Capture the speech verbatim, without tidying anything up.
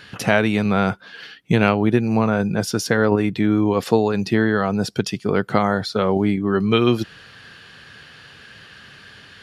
tatty in the, you know, we didn't want to necessarily do a full interior on this particular car. So we removed